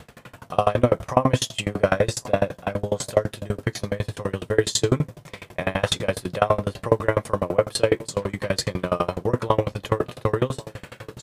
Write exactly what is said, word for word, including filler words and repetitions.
Uh, I know I promised you guys that I will start to do Pixelmania tutorials very soon, and I asked you guys to download this program for my website so you guys can uh, work along with the tutorials.